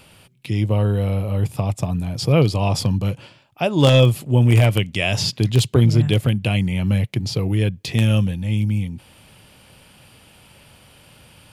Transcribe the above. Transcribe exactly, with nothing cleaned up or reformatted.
gave our uh, our thoughts on that. So that was awesome. But I love when we have a guest. It just brings yeah. a different dynamic. And so we had Tim and Amy and